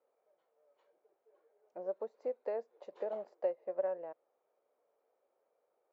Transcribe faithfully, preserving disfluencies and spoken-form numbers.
запусти тест четырнадцатое февраля